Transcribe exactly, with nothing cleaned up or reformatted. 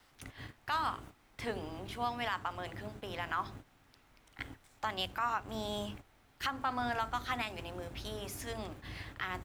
ก็ถึงช่วงเวลาประเมินครึ่งปีแล้วเนาะตอนนี้ก็มีคำประเมินแล้วก็คะแนนอยู่ในมือพี่ซึ่ง